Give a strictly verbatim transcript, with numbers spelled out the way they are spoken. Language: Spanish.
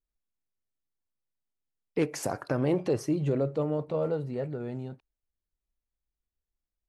Exactamente, sí, yo lo tomo todos los días, lo he venido